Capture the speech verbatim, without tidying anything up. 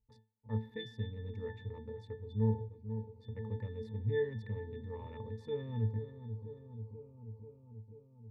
are facing in the direction of that circle's normal. So if I click on this one here, it's going to draw it out like so, and